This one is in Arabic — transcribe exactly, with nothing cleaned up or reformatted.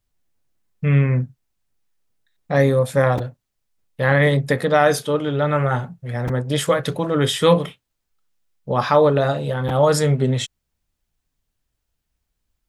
امم. ايوه فعلا. يعني انت كده عايز تقول لي ان انا ما يعني ما اديش وقت كله للشغل، واحاول أ- يعني اوازن بين